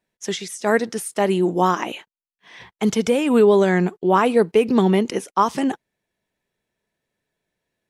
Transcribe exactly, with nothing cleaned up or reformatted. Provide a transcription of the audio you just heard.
So she started to study why. And today we will learn why your big moment is often